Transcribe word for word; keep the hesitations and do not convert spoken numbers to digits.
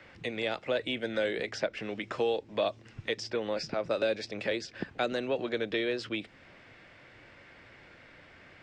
in the applet, even though exception will be caught, but it's still nice to have that there just in case. And then what we're going to do is we